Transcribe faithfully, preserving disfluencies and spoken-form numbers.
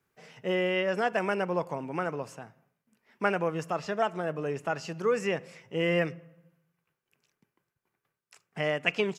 І, знаєте, в мене було комбо, в мене було все. В мене був і старший брат, в мене були і старші друзі. І, і, таким